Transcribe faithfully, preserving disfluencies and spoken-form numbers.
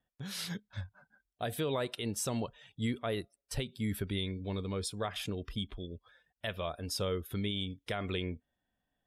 I feel like in some way, you, I take you for being one of the most rational people ever. And so for me, gambling